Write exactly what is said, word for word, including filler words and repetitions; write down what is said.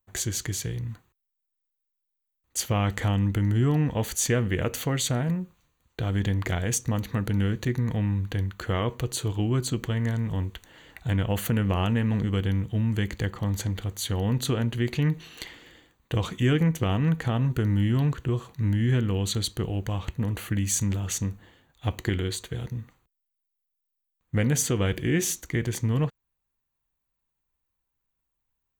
Praxis gesehen. Zwar kann Bemühung oft sehr wertvoll sein, da wir den Geist manchmal benötigen, um den Körper zur Ruhe zu bringen und eine offene Wahrnehmung über den Umweg der Konzentration zu entwickeln, doch irgendwann kann Bemühung durch müheloses Beobachten und Fließen lassen abgelöst werden. Wenn es soweit ist, geht es nur noch